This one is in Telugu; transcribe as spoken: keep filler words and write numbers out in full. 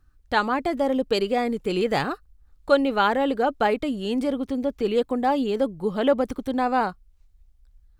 టమాటా ధరలు పెరిగాయని తెలియదా? కొన్ని వారాలుగా బయట ఏం జరుగుతోందో తెలియకుండా ఏదో గుహలో బతుకుతున్నావా?